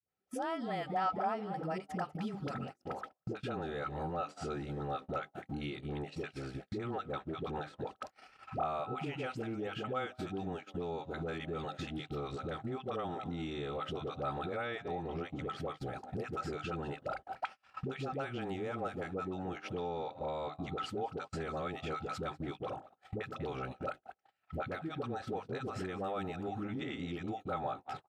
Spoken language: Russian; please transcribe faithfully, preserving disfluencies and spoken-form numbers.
Социальное, да, правильно говорить, компьютерный спорт. Совершенно верно. У нас именно так и в министерстве зафиксировано компьютерный спорт. А очень часто люди ошибаются и думают, что когда ребенок сидит за компьютером и во что-то там играет, он уже киберспортсмен. Это совершенно не так. Точно так же неверно, когда думают, что э, киберспорт – это соревнование человека с компьютером. Это тоже не так. А компьютерный спорт – это соревнование двух людей или двух команд.